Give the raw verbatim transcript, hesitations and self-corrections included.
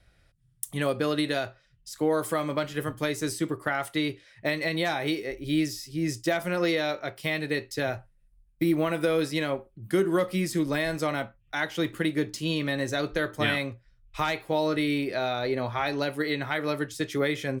you know, ability to score from a bunch of different places, super crafty. And and yeah, he he's he's definitely a, a candidate to be one of those, you know, good rookies who lands on a actually pretty good team and is out there playing yeah. high quality, uh, you know, high leverage in high leverage situations.